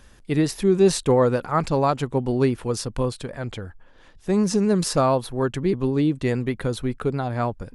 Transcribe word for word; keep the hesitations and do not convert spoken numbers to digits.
It is through this door that ontological belief was supposed to enter. Things in themselves were to be believed in because we could not help it.